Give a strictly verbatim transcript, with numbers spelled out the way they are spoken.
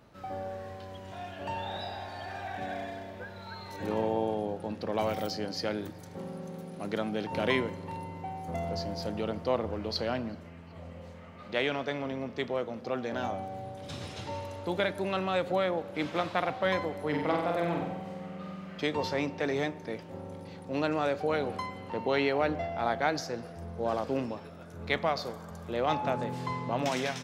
Yo controlaba el residencial más grande del Caribe, el residencial Lloren Torres, por doce años. Ya yo no tengo ningún tipo de control de nada. ¿Tú crees que un arma de fuego implanta respeto o implanta temor? Chicos, sé inteligente. Un arma de fuego te puede llevar a la cárcel o a la tumba. ¿Qué pasó? Levántate, vamos allá.